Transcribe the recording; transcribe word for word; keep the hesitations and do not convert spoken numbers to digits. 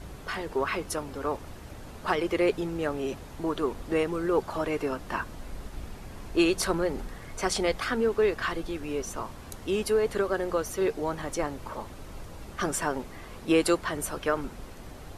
팔고 할 정도로 관리들의 인명이 모두 뇌물로 거래되었다. 이 첨은 자신의 탐욕을 가리기 위해서 이조에 들어가는 것을 원하지 않고 항상 예조 판서 겸